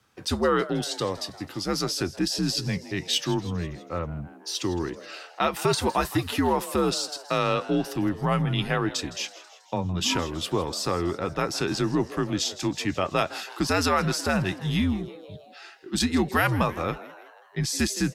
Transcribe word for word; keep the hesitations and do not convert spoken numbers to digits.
to where it all started, because as I said, this is an extraordinary um, story. Uh, first of all, I think you're our first uh, author with Romany heritage on the show as well, so uh, that's a, it's a real privilege to talk to you about that, because as I understand it, you was it your grandmother insisted